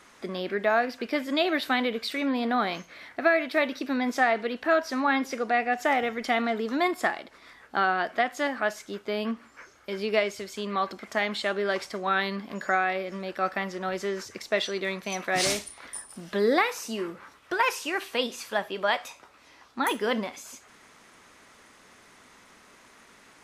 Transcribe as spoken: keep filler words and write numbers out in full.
the neighbor dogs, because the neighbors find it extremely annoying. I've already tried to keep him inside, but he pouts and whines to go back outside every time I leave him inside. Uh, that's a husky thing. As you guys have seen multiple times, Shelby likes to whine and cry and make all kinds of noises, especially during Fan Friday. Bless you! Bless your face, Fluffy Butt! My goodness.